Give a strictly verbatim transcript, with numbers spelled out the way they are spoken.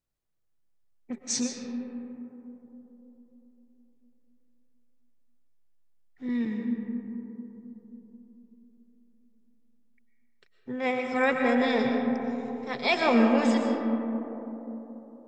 그치? 음. 근데 그럴 때는 그냥 애가 울고 있을